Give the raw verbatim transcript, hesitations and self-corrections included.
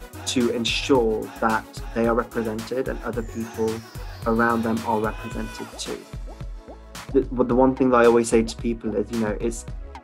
to ensure that they are represented and other people around them are represented too. The, the one thing that I always say to people is, you know, it's